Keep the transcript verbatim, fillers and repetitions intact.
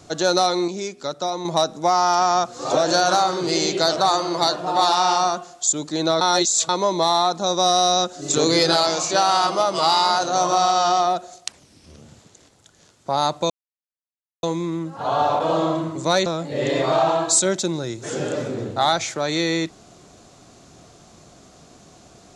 स्वजनं हि कथं हत्वा स्वजनं हि कथं हत्वा सुखिनः श्याम माधव सुखिनः श्याम माधव पापं vay certainly ashrayet